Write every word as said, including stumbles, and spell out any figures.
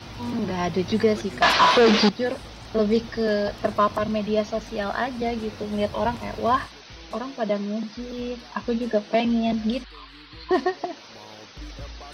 Nggak ada juga sih Kak. Aku jujur lebih ke terpapar media sosial aja gitu, ngeliat orang kayak wah orang pada nge-gym, aku juga pengen gitu.